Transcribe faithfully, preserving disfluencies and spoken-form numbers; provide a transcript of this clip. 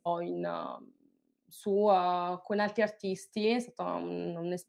po' in su uhm, con altri artisti, è stata un un'es